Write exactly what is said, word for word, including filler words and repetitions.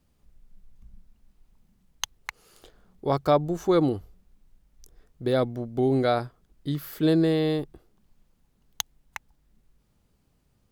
Wakabufuemu beabubonga iflene